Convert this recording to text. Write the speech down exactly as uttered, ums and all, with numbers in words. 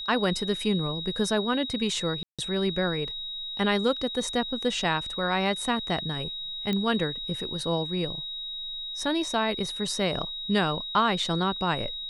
I went to the funeral because I wanted to be sure he was really buried, and I looked at the step of the shaft where I had sat that night and wondered if it was all real. Sunnyside is for sale. No, I shall not buy it.